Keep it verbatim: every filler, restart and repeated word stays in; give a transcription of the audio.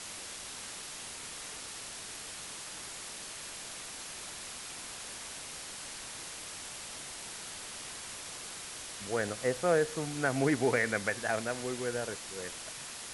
Bueno, eso es una muy buena, en verdad, una muy buena respuesta.